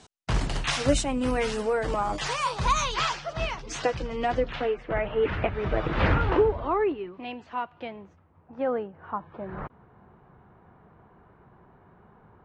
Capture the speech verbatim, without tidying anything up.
I wish I knew where you were, Mom. Hey, hey! Hey, come here! I'm stuck in another place where I hate everybody. Who are you? Name's Hopkins. Gilly Hopkins.